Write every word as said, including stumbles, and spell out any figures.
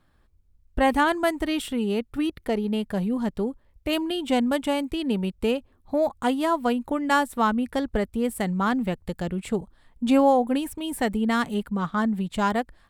પ્રધાનમંત્રીશ્રીએ tweet કરીને કહ્યું હતું, તેમની જન્મજયંતિ નિમિત્તે હું અય્યા વૈઈકુંડા સ્વામીકલ પ્રત્યે સન્માન વ્યક્ત કરું છું, જેઓ ઓગણીસમી સદીના એક મહાન વિચારક